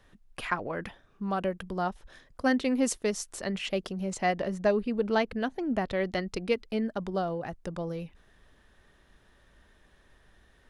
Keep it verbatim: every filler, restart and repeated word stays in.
"Coward," muttered Bluff, clenching his fists and shaking his head as though he would like nothing better than to get in a blow at the bully.